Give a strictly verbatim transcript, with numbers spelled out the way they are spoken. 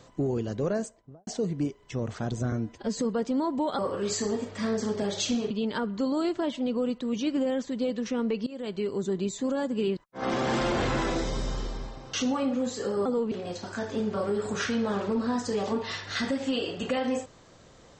او اویلادور است و صاحب چهار فرزند. صحبت ما با رسالت طنز رو در چین دیدین عبدالله پژمنگاری توجیک در استودیوی دوشنبگی رادیو آزادی صورت گرفت. شما امروز علوی فقط این برای خوشی مردم هست و یکون هدف دیگر نیست.